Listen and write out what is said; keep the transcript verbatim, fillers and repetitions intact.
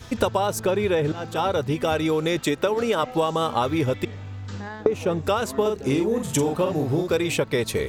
તપાસ કરી રહેલા ચાર અધિકારીઓને ચેતવણી આપવામાં આવી હતી કે શંકાસ્પદ એવું જ જોખમ ઊભું કરી શકે છે.